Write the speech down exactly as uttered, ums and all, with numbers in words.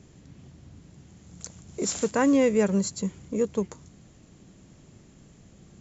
испытание верности ютуб